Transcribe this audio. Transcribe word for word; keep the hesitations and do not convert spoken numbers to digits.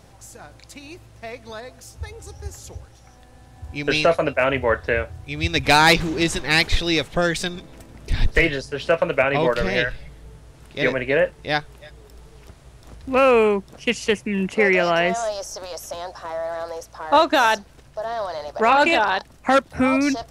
Uh, teeth, peg legs, things of this sort. You there's mean, stuff on the bounty board too. You mean the guy who isn't actually a person? God. Stages, there's stuff on the bounty okay. board over here. Get you it. want me to get it? Yeah. yeah. Whoa, shit's just materialized. I used to be a sand pirate around these parts. Oh god. But I don't want anybody. Rocket, oh god. Harpoon,